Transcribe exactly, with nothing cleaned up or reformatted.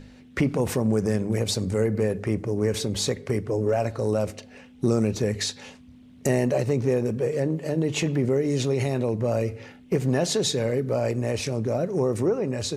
people from within. We have some very bad people. We have some sick people, radical left lunatics. And I think they're the, and, and it should be very easily handled by, if necessary, by National Guard, or if really necessary,